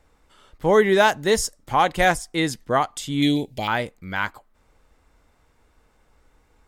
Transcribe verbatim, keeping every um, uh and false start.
Before we do that, this podcast is brought to you by Mac.